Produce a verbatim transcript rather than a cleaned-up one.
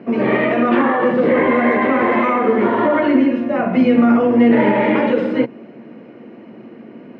And my heart is working like a clogged artery. I really need to stop being my own enemy. I just sit